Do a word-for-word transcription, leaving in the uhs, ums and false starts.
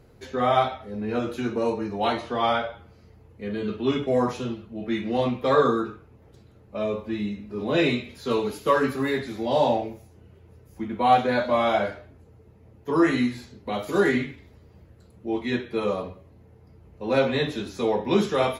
stripe, and the other two above will be the white stripe. And then the blue portion will be one third of the, the length. So if it's thirty-three inches long, we divide that by threes, by three, we'll get uh, eleven inches. So our blue stripes